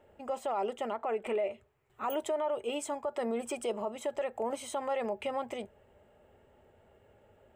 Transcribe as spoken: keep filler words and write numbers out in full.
सह आलोचना करथिले। आलोचनारू एही संकेत मिलिछि जे भविष्यत रे कौनसी समय मुख्यमंत्री